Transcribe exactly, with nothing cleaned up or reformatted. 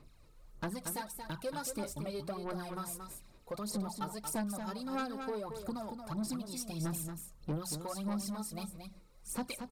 あずきさん、明けましておめでとうございます。今年もあずきさんの張りのある声を聞くのを楽しみにしています。よろしくお願いしますね。さて、